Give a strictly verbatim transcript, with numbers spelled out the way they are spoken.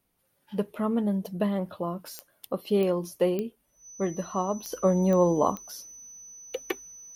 The prominent bank locks of Yale's day were the Hobbs or Newell locks.